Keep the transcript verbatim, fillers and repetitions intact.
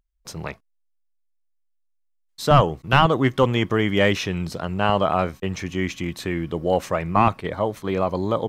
certainly. So, now that we've done the abbreviations and now that I've introduced you to the Warframe market, hopefully you'll have a little